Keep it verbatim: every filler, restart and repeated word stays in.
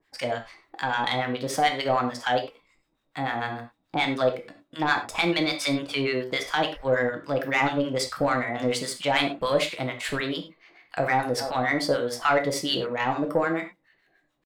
uh, and we decided to go on this hike. Uh, and like not ten minutes into this hike, we're like rounding this corner, and there's this giant bush and a tree around this corner, so it was hard to see around the corner.